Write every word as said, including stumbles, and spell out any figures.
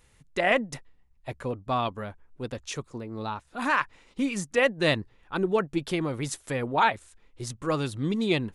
Dead? Echoed Barbara, with a chuckling laugh. "Aha! He is dead, then! And what became of his fair wife, his brother's minion,